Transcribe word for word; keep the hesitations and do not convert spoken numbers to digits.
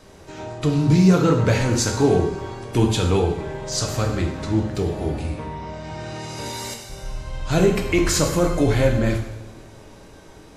तुम भी अगर बहन सको तो चलो, सफर में धूप तो होगी। हर एक एक सफर को है मैं